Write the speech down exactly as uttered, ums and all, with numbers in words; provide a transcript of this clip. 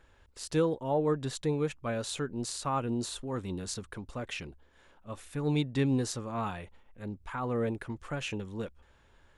Still, all were distinguished by a certain sodden swarthiness of complexion, a filmy dimness of eye, and pallor and compression of lip.